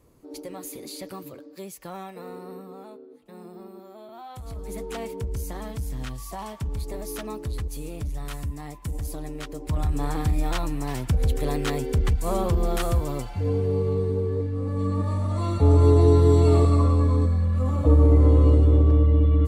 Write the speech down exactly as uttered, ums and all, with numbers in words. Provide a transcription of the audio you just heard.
J'étais marcé de chacun pour le risque, oh non, non. J'ai pris cette life, sale, sale, sale. Je te veux seulement quand je tease la night. Sur les métaux pour la maille, oh my. J'ai pris la night, oh, oh, oh.